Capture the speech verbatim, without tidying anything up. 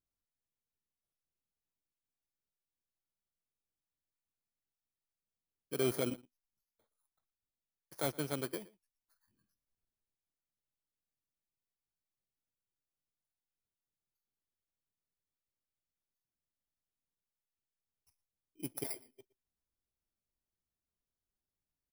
Pero usual, ¿estabas pensando qué? ¿Y qué?